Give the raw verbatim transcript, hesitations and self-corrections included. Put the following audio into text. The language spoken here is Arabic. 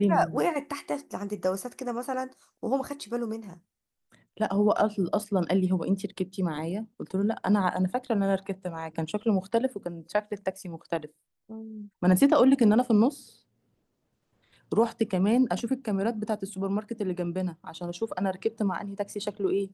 فكرة فين؟ وقعت تحت عند الدواسات كده مثلًا وهو ما خدش باله منها. لأ هو أصل أصلًا قال لي: "هو أنتِ ركبتِ معايا؟" قُلت له: "لأ أنا ع أنا فاكرة إن أنا ركبت معاه، كان شكله مختلف وكان شكل التاكسي مختلف." إمم. ما أنا نسيت أقول لِك إن أنا في النُص رُحت كمان أشوف الكاميرات بتاعة السوبر ماركت اللي جنبنا، عشان أشوف أنا ركبت مع أنهي تاكسي شكله إيه.